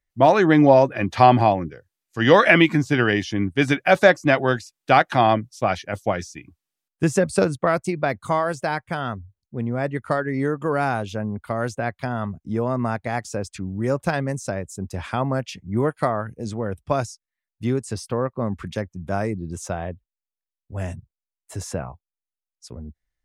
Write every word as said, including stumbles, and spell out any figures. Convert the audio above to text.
Molly Ringwald and Tom Hollander. For your Emmy consideration, visit fxnetworks.com slash FYC. This episode is brought to you by Cars dot com. When you add your car to your garage on Cars dot com, you'll unlock access to real-time insights into how much your car is worth. Plus, view its historical and projected value to decide when to sell. So when